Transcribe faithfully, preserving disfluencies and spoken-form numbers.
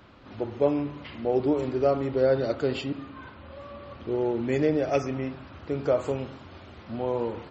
babban maudu'in da za mu yi bayani a kan shi. to menene azumi tun kafin mu